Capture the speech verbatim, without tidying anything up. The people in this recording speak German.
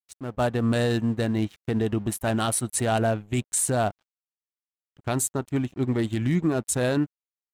mir bei dir melden, denn ich finde, du bist ein asozialer Wichser. Du kannst natürlich irgendwelche Lügen erzählen,